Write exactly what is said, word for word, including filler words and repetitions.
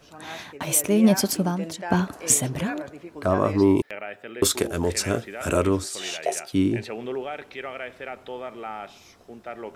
A jestli je něco, co vám třeba sebral? Dává mi obrovské emoce, radost, štěstí.